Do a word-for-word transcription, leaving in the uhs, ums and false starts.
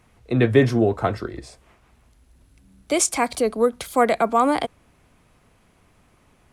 individual countries. This tactic worked for the Obama